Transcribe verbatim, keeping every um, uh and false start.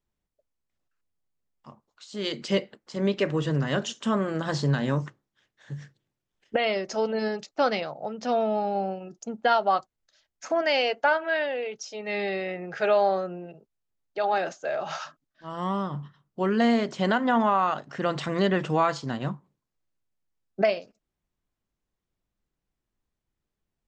어, 혹시 재, 재밌게 보셨나요? 추천하시나요? 네, 저는 추천해요. 엄청 진짜 막 손에 땀을 쥐는 그런 영화였어요. 아, 원래 재난 영화 그런 장르를 좋아하시나요? 네.